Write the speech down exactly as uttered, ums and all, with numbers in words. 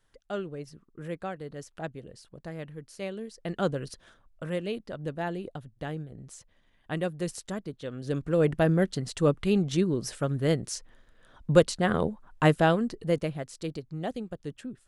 always regarded as fabulous, what I had heard sailors and others relate of the Valley of Diamonds, and of the stratagems employed by merchants to obtain jewels from thence. But now I found that they had stated nothing but the truth,